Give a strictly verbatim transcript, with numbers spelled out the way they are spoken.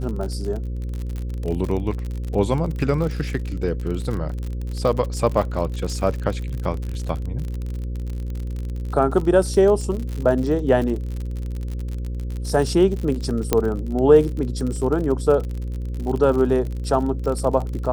ben size ya. Olur olur. O zaman planı şu şekilde yapıyoruz değil mi? Sabah sabah kalkacağız. Saat kaç gibi kalkıyoruz tahminen? Kanka biraz şey olsun. Bence yani sen şeye gitmek için mi soruyorsun? Muğla'ya gitmek için mi soruyorsun? Yoksa burada böyle Çamlık'ta sabah bir